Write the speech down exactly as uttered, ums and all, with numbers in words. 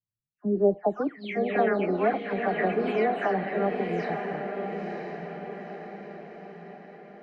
Els estatuts entren en vigor al cap de vint dies de la seva publicació.